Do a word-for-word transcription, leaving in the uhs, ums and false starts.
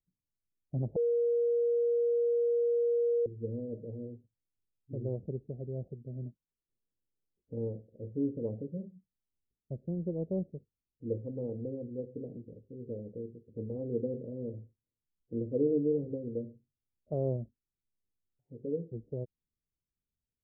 أنا الذهاب أهو ولا خلص واحد واحد ده هنا ألفين وسبعتاشر ألفين وسبعتاشر اللي محمد عمال دلوقتي. لا مش ألفين وسبعتاشر كان معاه الوداد اه اللي خلوه يجيبه هناك ده اه كده بالظبط.